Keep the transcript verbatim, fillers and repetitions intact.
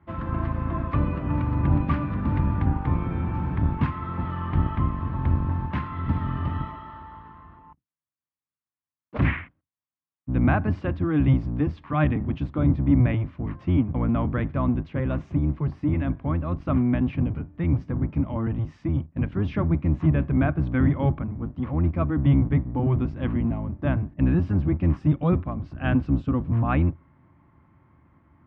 The map is set to release this Friday, which is going to be May fourteenth. I will now break down the trailer scene for scene and point out some mentionable things that we can already see. In the first shot we can see that the map is very open, with the only cover being big boulders every now and then. In the distance we can see oil pumps and some sort of mine.